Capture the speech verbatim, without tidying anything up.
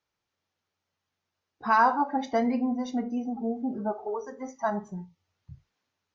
Paare verständigen sich mit diesen Rufen über große Distanzen.